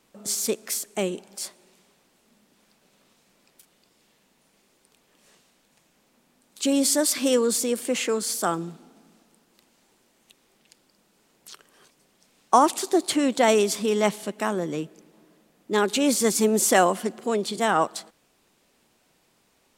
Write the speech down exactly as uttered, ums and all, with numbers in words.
six eight. Jesus heals the official's son. After the two days he left for Galilee. Now Jesus himself had pointed out